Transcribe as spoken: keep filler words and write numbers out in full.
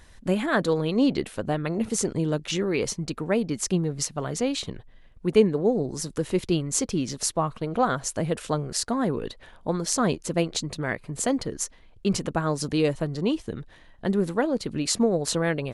They had all they needed for their magnificently luxurious and degraded scheme of civilization. Within the walls of the fifteen cities of sparkling glass they had flung skyward, on the sites of ancient American centres, into the bowels of the earth underneath them, and with relatively small surrounding